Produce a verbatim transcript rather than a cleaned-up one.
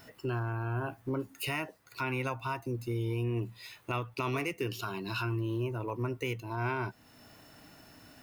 นะมันแค่ครั้งนี้เราพลาดจริงๆเราเราไม่ได้ตื่นสายนะครั้งนี้แต่รถมันติดอะ